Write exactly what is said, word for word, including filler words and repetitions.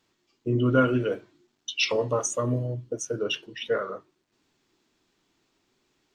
این دو دقیقه چشام بستم و به صداش گوش کردم.